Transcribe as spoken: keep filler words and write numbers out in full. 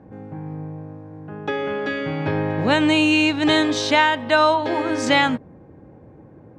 When the evening shadows and